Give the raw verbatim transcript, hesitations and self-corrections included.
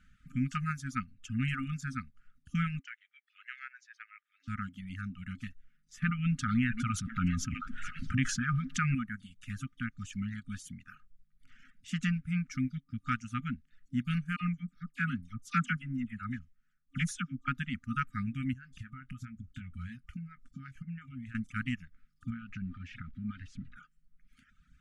공정한 세상, 정의로운 세상, 포용적이고 번영하는 세상을 건설하기 위한 노력에 새로운 장에 들어섰다면서 브릭스의 확장 노력이 계속될 것임을 예고했습니다. 시진핑 중국 국가주석은 이번 회원국 확대는 역사적인 일이라며 브릭스 국가들이 보다 광범위한 개발도상국들과의 통합과 협력을 위한 결의를 보여준 것이라고 말했습니다.